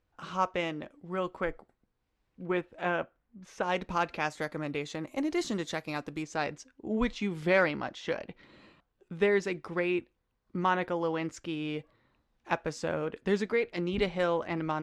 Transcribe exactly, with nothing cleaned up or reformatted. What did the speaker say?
hop in real quick with a side podcast recommendation, in addition to checking out the B-sides, which you very much should. There's a great Monica Lewinsky episode. There's a great Anita Hill and Mon-